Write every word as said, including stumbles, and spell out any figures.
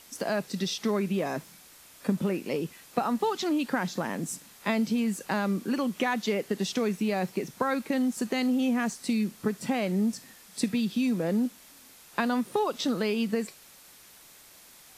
the Earth to destroy the Earth completely. But unfortunately, he crash lands, and his um, little gadget that destroys the Earth gets broken, so then he has to pretend to be human. And unfortunately, there's